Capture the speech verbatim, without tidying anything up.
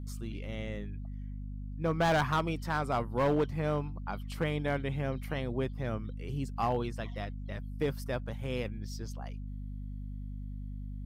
and no matter how many times I've rolled with him, I've trained under him, trained with him, he's always like that that fifth step ahead, and it's just like,